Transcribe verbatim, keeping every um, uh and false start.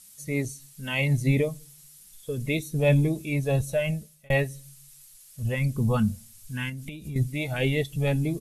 is nine zero. So this value is assigned as rank one. ninety is the highest value